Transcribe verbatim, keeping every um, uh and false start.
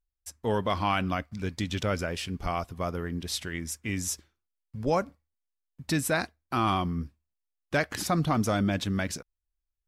or behind like the digitization path of other industries is what does that, um, that sometimes I imagine makes it